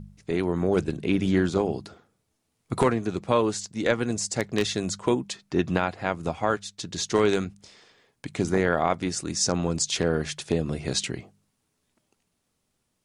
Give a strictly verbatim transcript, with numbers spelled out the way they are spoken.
They were more than eighty years old. According to the Post, the evidence technicians, quote, did not have the heart to destroy them because they are obviously someone's cherished family history.